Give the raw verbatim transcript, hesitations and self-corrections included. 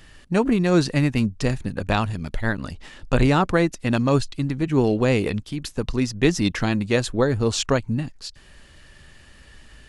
Nobody knows anything definite about him apparently, but he operates in a most individual way and keeps the police busy trying to guess where he'll strike next.